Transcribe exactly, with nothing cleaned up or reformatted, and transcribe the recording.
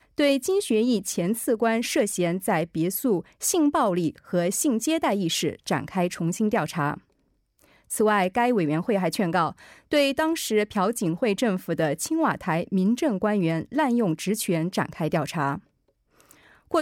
对金学义前次官涉嫌在别墅性暴力和性接待一事展开重新调查。此外，该委员会还劝告，对当时朴槿惠政府的青瓦台民政官员滥用职权展开调查。过